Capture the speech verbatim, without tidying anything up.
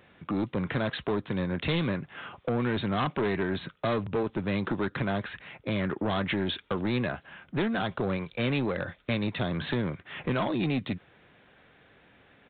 Group and Canucks Sports and Entertainment, owners and operators of both the Vancouver Canucks and Rogers Arena. They're not going anywhere anytime soon. And all you need to